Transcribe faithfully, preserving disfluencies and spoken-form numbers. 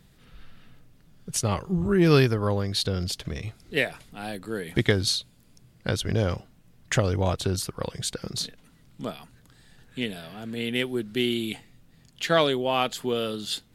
It's not really the Rolling Stones to me. Yeah, I agree. Because, as we know, Charlie Watts is the Rolling Stones. Yeah. Well, you know, I mean, it would be Charlie Watts was